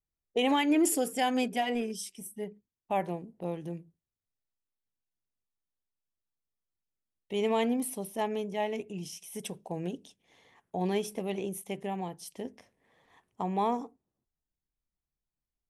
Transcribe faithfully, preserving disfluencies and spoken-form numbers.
Benim annemin sosyal medyayla ilişkisi, pardon böldüm. Benim annemin sosyal medyayla ilişkisi çok komik. Ona işte böyle Instagram açtık. Ama